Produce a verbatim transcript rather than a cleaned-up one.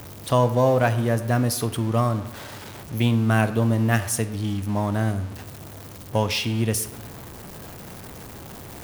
تا وارهی از دم ستوران، وین مردم نحس دیو مانند با شیر